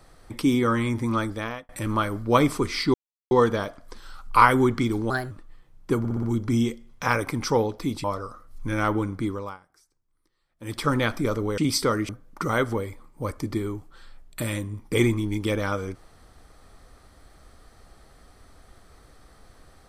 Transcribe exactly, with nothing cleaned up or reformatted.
cranky or anything like that. And my wife was sure that I would be the one that would be out of control teaching my daughter, and then I wouldn't be relaxed. And it turned out the other way. She started the driveway what to do, and they didn't even get out of it.